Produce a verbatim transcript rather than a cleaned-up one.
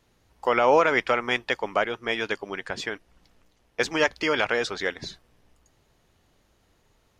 Colabora habitualmente con varios medios de comunicación, es muy activa en las redes sociales.